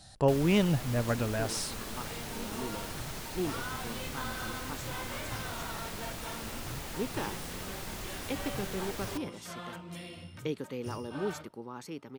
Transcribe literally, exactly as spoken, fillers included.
but win nevertheless. Mitä? Ettekö te muka tiedä sitä? Eikö teillä ole muistikuvaa siitä,